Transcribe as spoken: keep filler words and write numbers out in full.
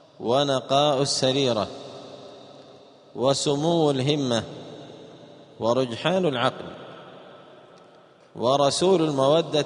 ونقاء السريرة وسمو الهمة ورجحان العقل ورسول المودة